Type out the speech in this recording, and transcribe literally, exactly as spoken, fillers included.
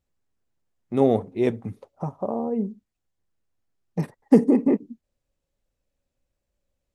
نوح ابن هاي.